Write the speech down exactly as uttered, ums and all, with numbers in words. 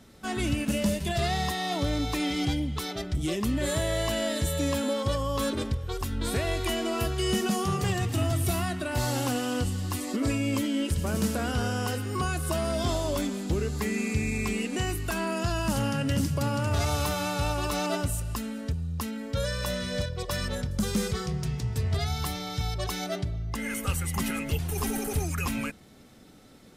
Libre creo en ti y en este amor se quedó a kilómetros atrás. Mis fantasmas hoy por fin están en paz. Estás escuchando pura